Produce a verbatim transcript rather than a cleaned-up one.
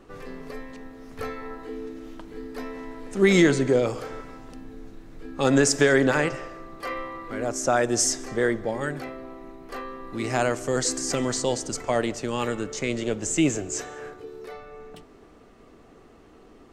Three years ago, on this very night, right outside this very barn, we had our first summer solstice party to honor the changing of the seasons.